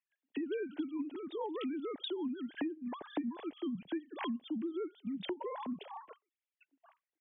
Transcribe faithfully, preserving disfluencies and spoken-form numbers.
Die Weltgesundheitsorganisation empfiehlt maximal fünfzig Gramm zu besetzten Zucker am Tag.